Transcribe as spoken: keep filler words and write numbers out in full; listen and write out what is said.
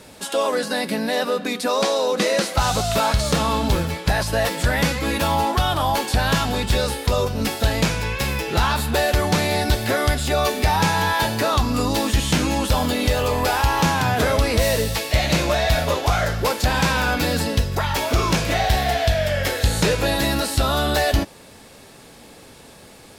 Stories that can never be told. It's five o'clock somewhere, past that drink. We don't run on time, we just float and think. Life's better when the current's your guide. Come lose your shoes on the yellow ride. Where we headed? Anywhere but work. What time is it? Who cares? Sipping in the sun, letting